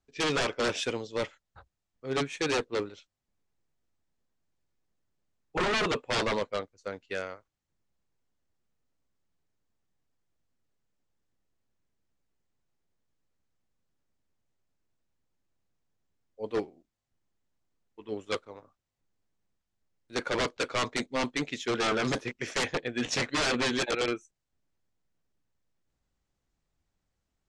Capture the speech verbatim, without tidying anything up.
Senin de arkadaşlarımız var. Öyle bir şey de yapılabilir. Buralar da pahalı ama kanka sanki ya. O da o da uzak ama. Bir de Kabak'ta kamping mamping hiç öyle evlenme teklifi edilecek bir yer değil yani orası.